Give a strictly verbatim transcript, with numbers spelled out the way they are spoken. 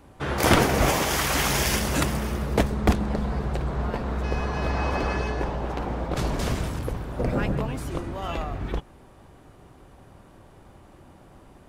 太講笑喎！